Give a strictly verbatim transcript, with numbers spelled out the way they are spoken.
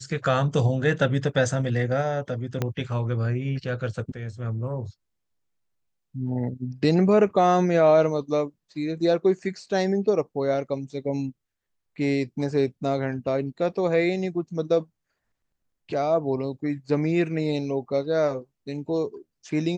इसके काम तो होंगे तभी तो पैसा मिलेगा, तभी तो रोटी खाओगे भाई, क्या कर सकते हैं इसमें हम लोग। हम्म, दिन भर काम यार, मतलब सीरियसली यार कोई फिक्स टाइमिंग तो रखो यार कम से कम, कि इतने से इतना घंटा। इनका तो है ही नहीं कुछ, मतलब क्या बोलो, कोई जमीर नहीं है इन लोग का क्या। इनको फीलिंग